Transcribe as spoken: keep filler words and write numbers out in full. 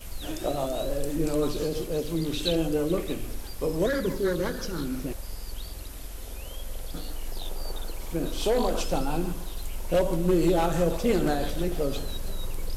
uh, you know, as, as, as we were standing there looking. But way before that time came, spent so much time helping me. I helped him actually, because